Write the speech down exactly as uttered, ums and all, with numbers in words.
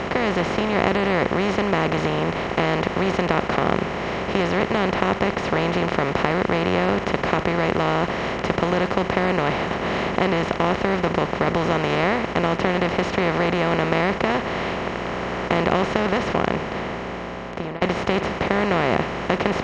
Becker is a senior editor at Reason Magazine and Reason dot com. He has written on topics ranging from pirate radio to copyright law to political paranoia, and is author of the book Rebels on the Air, An Alternative History of Radio in America, and also this one, The United States of Paranoia, a conspiracy